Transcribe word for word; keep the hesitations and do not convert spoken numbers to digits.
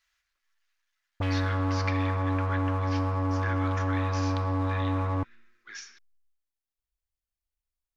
Servants came and went with silver trays laden with